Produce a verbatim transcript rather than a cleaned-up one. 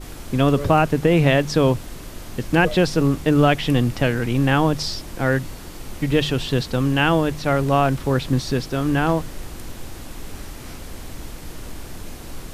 you know, the plot that they had. So it's not just election integrity. Now it's our judicial system. Now it's our law enforcement system. Now